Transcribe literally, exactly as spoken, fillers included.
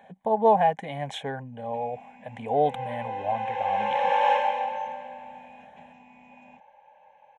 Bobo had to answer no, and the old man wandered on again.